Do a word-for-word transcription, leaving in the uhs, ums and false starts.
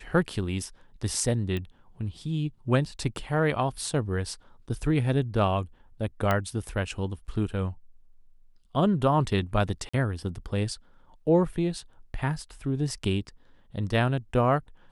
Hercules descended when he went to carry off Cerberus, the three-headed dog that guards the threshold of Pluto. Undaunted by the terrors of the place, Orpheus passed through this gate and down a dark,